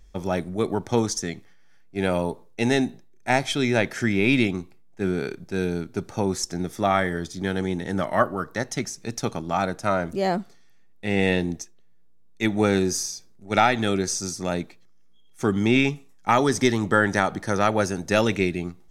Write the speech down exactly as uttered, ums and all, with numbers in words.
of like what we're posting, you know, and then actually like creating the the the post and the flyers, you know what I mean, and the artwork. That takes it took a lot of time. Yeah. And it was what I noticed is like for me, I was getting burned out because I wasn't delegating